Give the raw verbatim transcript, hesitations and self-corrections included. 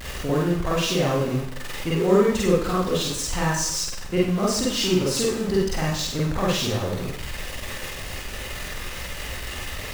foreign impartiality, in order to accomplish its tasks, it must achieve a certain detached impartiality.